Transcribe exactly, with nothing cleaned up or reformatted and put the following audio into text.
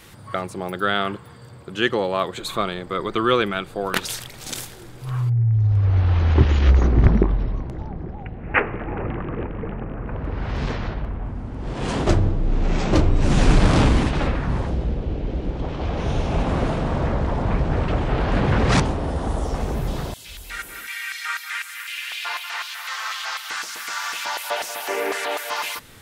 bounce them on the ground. They jiggle a lot, which is funny, but what they're really meant for is